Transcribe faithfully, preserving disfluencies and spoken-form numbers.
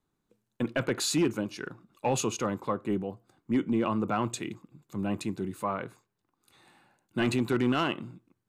An epic sea adventure, also starring Clark Gable, Mutiny on the Bounty from nineteen thirty-five. nineteen thirty-nine,